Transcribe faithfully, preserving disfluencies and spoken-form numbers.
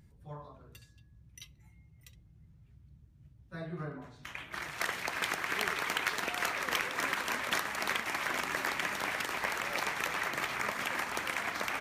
for others. Thank you very much.